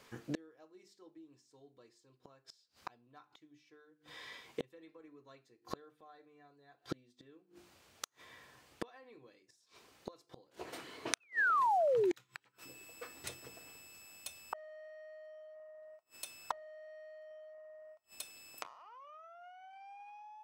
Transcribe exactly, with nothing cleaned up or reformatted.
They're at least still being sold by Simplex. I'm not too sure. If anybody would like to clarify me on that, please do. But anyways, let's pull it.